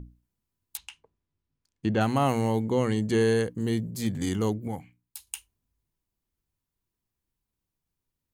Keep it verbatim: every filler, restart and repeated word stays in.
Ìdá márùn-ún ọgọ́rin jẹ́ méjìlélọ́gbọ̀n.